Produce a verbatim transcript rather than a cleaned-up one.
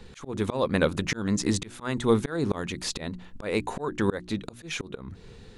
The development of the Germans is defined to a very large extent by a court-directed officialdom.